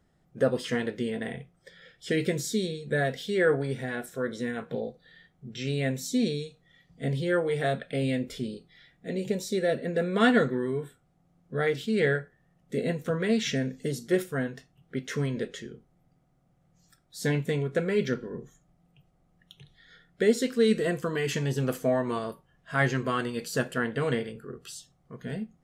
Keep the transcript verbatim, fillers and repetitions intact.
double-stranded D N A. So you can see that here we have, for example, G and C, and here we have A and T. And you can see that in the minor groove, right here, the information is different between the two. Same thing with the major groove. Basically, the information is in the form of hydrogen bonding acceptor and donating groups, okay?